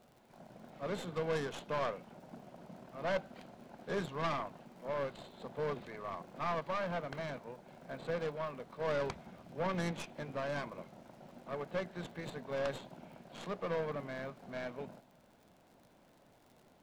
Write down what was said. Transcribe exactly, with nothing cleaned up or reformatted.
Now, this is the way you start it. Now, that is round, or it's supposed to be round. Now, if I had a mantle and say they wanted a coil one inch in diameter, I would take this piece of glass, slip it over the man mantle,